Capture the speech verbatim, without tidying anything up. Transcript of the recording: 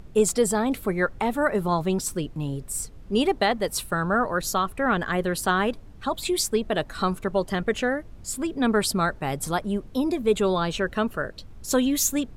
is designed for your ever-evolving sleep needs. Need a bed that's firmer or softer on either side? Helps you sleep at a comfortable temperature? Sleep Number smart beds let you individualize your comfort, so you sleep